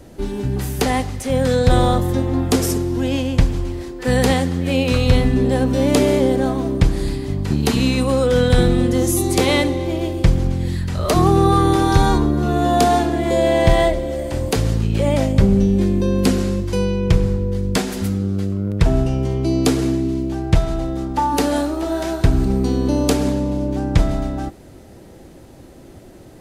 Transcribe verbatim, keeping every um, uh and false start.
Fact he'll often disagree, but at the end of it all, he will understand me. Oh, yeah, yeah. Oh.